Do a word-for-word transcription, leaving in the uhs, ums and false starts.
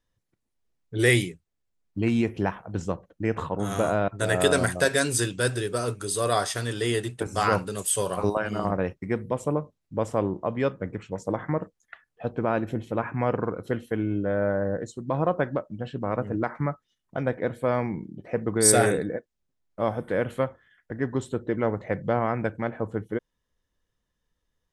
ليا. لية لحم بالظبط، لية خروف اه بقى. ده انا كده آه محتاج انزل بدري بقى الجزارة، عشان اللية دي بتتباع عندنا بالظبط. بسرعة. الله ينور امم. عليك. تجيب بصلة، بصل أبيض، ما تجيبش بصل أحمر. تحط بقى عليه فلفل أحمر، فلفل آه أسود، بهاراتك بقى، ماشي، بهارات اللحمة. عندك قرفة، بتحب جو- سهل. القرفة؟ اه حط قرفة. تجيب جوزة الطيب لو بتحبها، وعندك ملح وفلفل.